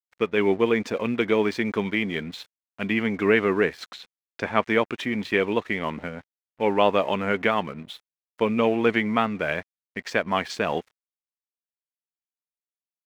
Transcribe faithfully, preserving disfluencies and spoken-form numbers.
but they were willing to undergo this inconvenience, and even graver risks, to have the opportunity of looking on her, or rather on her garments, for no living man there, except myself,